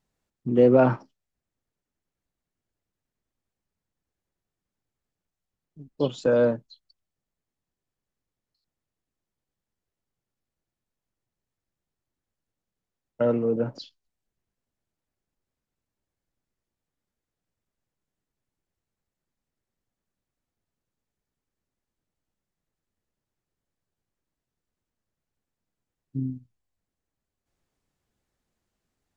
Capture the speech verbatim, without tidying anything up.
ليه بقى؟ فرصة. حلو ده. مم.